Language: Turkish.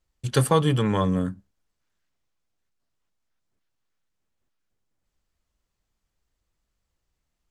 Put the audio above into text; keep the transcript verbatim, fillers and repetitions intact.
İlk defa duydum vallahi.